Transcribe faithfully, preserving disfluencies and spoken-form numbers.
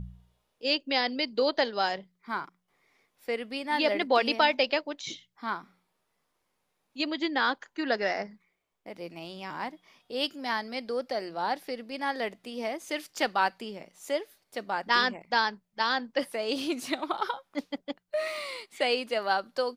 एक म्यान में दो तलवार। हाँ, फिर भी ना ये अपने बॉडी पार्ट है क्या कुछ? हाँ। ये मुझे नाक क्यों लग रहा है? अरे नहीं यार, एक म्यान में दो तलवार, फिर भी ना लड़ती है, सिर्फ चबाती है, सिर्फ चबाती दांत, है। दांत दांत। सही जवाब। सही जवाब। तो